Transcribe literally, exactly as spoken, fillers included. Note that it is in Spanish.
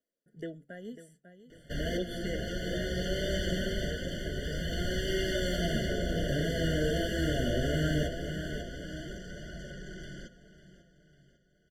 de un país, de un país